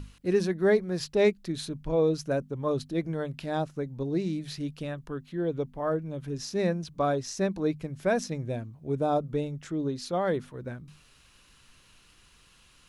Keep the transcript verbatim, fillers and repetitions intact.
It is a great mistake to suppose that the most ignorant Catholic believes he can procure the pardon of his sins by simply confessing them without being truly sorry for them.